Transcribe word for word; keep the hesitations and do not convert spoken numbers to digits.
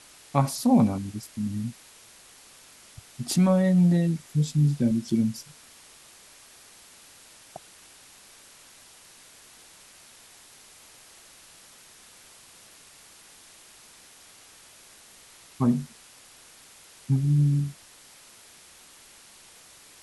あ、そうなんですね。いちまん円で通信自体できるんですよ。はい。うーん。